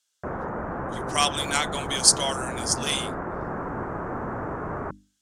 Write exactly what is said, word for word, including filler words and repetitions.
You're probably not going to be a starter in this league.